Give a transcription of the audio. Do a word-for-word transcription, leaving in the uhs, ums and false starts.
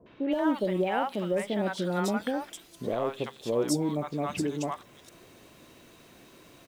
Wie lang für ein Jahr? Von welcher Nationalmannschaft? Ja, ich habe zwei U N-Nationalspiele gemacht.